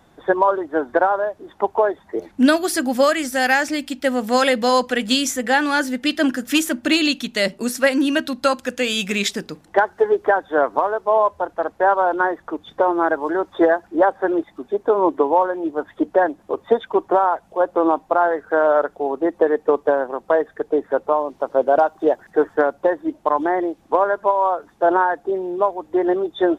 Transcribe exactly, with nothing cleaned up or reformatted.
се моли за здраве и спокойствие. Много се говори за разликите във волейбола преди и сега, но аз ви питам какви са приликите, освен името, топката и игрището. Как да ви кажа, волейбола претърпява една изключителна революция и аз съм изключително доволен и възхитен от всичко това, което направиха ръководителите от Европейската и Световната федерация с тези промени. Волейбола стана един много динамичен